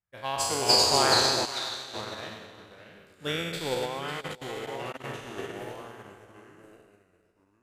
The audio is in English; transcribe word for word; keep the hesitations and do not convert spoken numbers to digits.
Hospital supply. Lean to a line.